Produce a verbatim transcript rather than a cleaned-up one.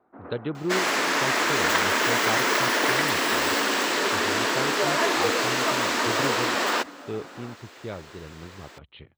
The Dibru Cultural National Park چھُ ہندوستانَس منٛز آسامَس منٛز ڈِبروگڑھ تہٕ تین سُکیا ضلعن منٛز واقعہ چھُ۔